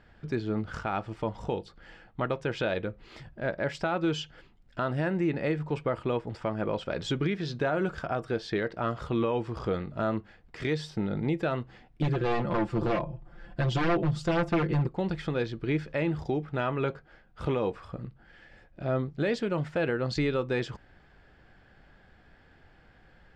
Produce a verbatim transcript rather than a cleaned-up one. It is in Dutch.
Het is een gave van God. Maar dat terzijde. Uh, er staat dus aan hen die een even kostbaar geloof ontvangen hebben als wij. Dus de brief is duidelijk geadresseerd aan gelovigen, aan christenen, niet aan iedereen overal. En zo ontstaat er in de context van deze brief één groep, namelijk gelovigen. Um, lezen we dan verder, dan zie je dat deze